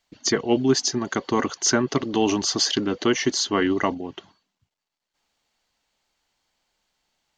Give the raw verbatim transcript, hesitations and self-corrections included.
те области, на которых Центр должен сосредоточить свою работу.